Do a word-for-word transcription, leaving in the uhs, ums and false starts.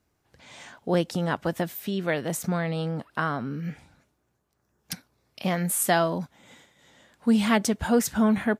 waking up with a fever this morning. Um, and so we had to postpone her